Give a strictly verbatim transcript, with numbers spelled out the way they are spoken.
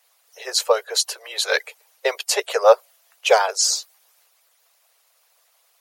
his focus to music, in particular, jazz.